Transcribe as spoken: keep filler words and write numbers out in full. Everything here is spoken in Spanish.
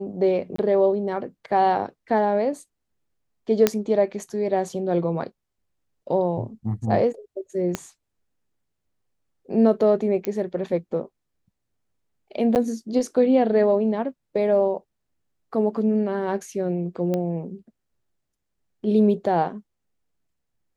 de rebobinar cada, cada vez que yo sintiera que estuviera haciendo algo mal. O, Ujú. ¿sabes? Entonces, no todo tiene que ser perfecto. Entonces, yo escogería rebobinar, pero como con una acción como limitada.